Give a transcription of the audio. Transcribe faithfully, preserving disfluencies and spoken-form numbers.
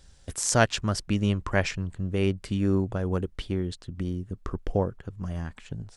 that such must be the impression conveyed to you by what appears to be the purport of my actions.